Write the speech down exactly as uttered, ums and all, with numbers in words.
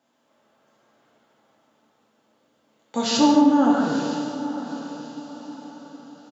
Пошел нахрен!